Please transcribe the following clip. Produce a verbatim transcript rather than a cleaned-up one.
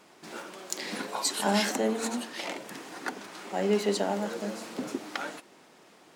چقدر وقت داریم؟ آقای دکتر چقدر وقت داریم؟